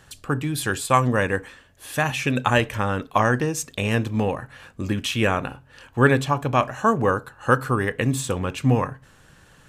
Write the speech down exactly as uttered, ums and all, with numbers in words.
producer, songwriter, fashion icon, artist, and more, Luciana. We're going to talk about her work, her career, and so much more.